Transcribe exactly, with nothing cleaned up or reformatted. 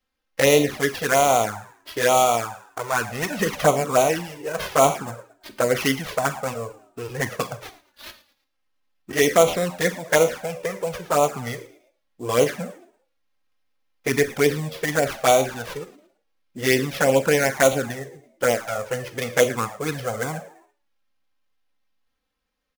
É, ele foi tirar, tirar a madeira que tava lá e as farpas, que tava cheio de farpa no, no negócio. E aí passou um tempo, o cara ficou um tempão sem falar comigo, lógico, né? E depois a gente fez as pazes assim, e aí ele me chamou pra ir na casa dele, pra, pra gente brincar de alguma coisa, jogar.